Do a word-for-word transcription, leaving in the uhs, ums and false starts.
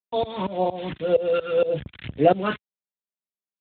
la moitié